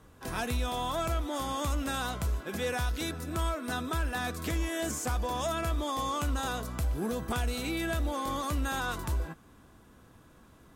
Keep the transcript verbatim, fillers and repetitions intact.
هریارمان به رقیب نار ملکه سوارمان برو پریرمان